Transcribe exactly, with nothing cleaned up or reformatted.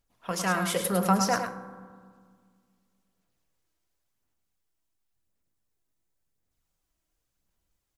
好像选错了方向。